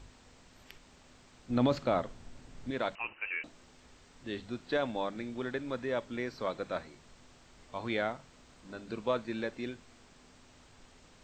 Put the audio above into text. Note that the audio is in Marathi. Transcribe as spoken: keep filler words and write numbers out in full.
नमस्कार, मी राकेश. देशदूतच्या मॉर्निंग बुलेटिनमध्ये आपले स्वागत आहे. पाहूया नंदुरबार जिल्ह्यातील